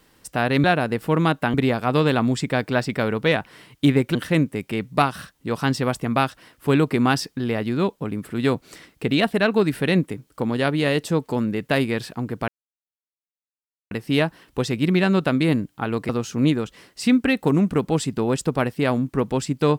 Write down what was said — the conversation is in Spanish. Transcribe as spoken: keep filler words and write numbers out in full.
estarem clara de forma tan embriagado de la música clásica europea y de que gente que Bach, Johann Sebastian Bach, fue lo que más le ayudó o le influyó. Quería hacer algo diferente, como ya había hecho con The Tigers, aunque parecía pues seguir mirando también a lo que Estados Unidos, siempre con un propósito, o esto parecía un propósito